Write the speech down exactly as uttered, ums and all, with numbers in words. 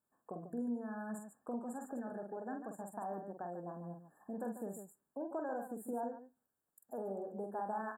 con piñas, con cosas que nos recuerdan pues a esta época del año. Entonces, un color oficial eh, de cara